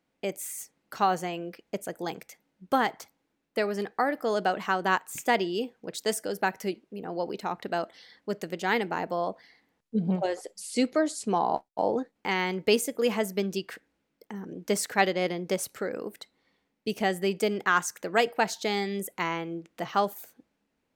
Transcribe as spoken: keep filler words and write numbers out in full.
it's causing, it's like linked. But there was an article about how that study, which this goes back to, you know, what we talked about with the Vagina Bible, mm-hmm. was super small and basically has been dec- um, discredited and disproved because they didn't ask the right questions, and the health